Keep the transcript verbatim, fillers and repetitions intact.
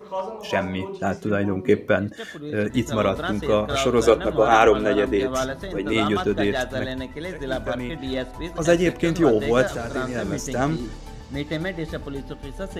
Semmi. Tehát tulajdonképpen, ö, itt maradtunk a a round है ना sorozatnak a बारह वाला राउंड जब háromnegyedét, ऐसे vagy इंतज़ामात का négyötödét जायज़ा leने के लिए ज़िला भर megtekinteni. के डीएसपीज़ Az egyébként एक्टिव jó हुए थे volt, और tehát én वहाँ से élveztem. मीटिंग की मीटिंग में डिस्ट्रिक्ट पुलिस ऑफिसर से